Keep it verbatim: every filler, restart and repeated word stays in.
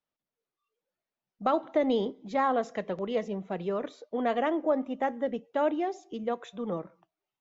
Va obtenir, ja a les categories inferiors, una gran quantitat de victòries i llocs d'honor.